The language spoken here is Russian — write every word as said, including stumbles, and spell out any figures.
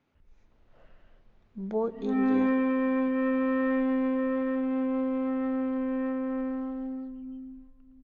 бо индия